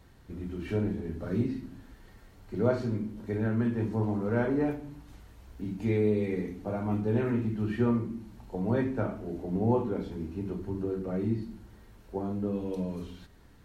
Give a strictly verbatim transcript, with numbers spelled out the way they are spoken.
instituciones en el país, que lo hacen generalmente en forma honoraria y que para mantener una institución como esta o como otras en distintos puntos del país, cuando